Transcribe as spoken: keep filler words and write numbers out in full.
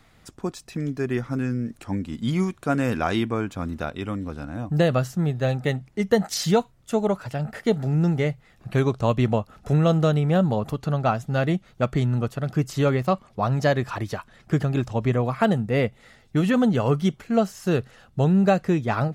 스포츠 팀들이 하는 경기, 이웃 간의 라이벌전이다 이런 거잖아요. 네, 맞습니다. 그러니까 일단 지역적으로 가장 크게 묶는 게 결국 더비, 뭐 북런던이면 뭐 토트넘과 아스날이 옆에 있는 것처럼 그 지역에서 왕자를 가리자. 그 경기를 더비라고 하는데 요즘은 여기 플러스 뭔가 그 양